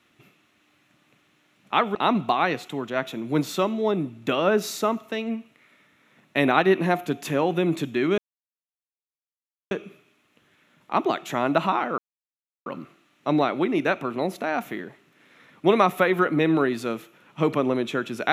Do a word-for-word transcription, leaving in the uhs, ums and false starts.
I, I'm biased towards action. When someone does something and I didn't have to tell them to do it, I'm like trying to hire them. I'm like, we need that person on staff here. One of my favorite memories of Hope Unlimited Church is